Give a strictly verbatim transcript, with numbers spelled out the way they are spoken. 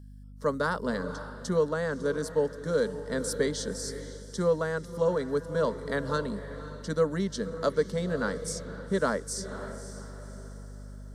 From that land, to a land that is both good and spacious, to a land flowing with milk and honey, to the region of the Canaanites, Hittites,